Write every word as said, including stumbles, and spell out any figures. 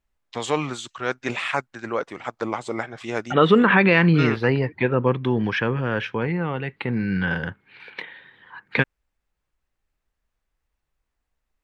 تظل الذكريات دي لحد دلوقتي ولحد اللحظة اللي احنا فيها دي. انا اظن حاجة يعني مم. زيك كده برضو مشابهة شوية، ولكن